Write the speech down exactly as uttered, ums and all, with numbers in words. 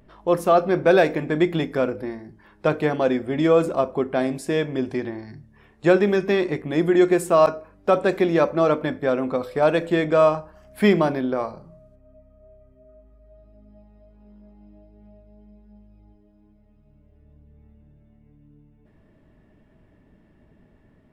और साथ में बेल आइकन पे भी क्लिक कर दें ताकि हमारी वीडियोस आपको टाइम से मिलती रहें। जल्दी मिलते हैं एक नई वीडियो के साथ, तब तक के लिए अपना और अपने प्यारों का ख्याल रखिएगा। फी मानिल्लाह।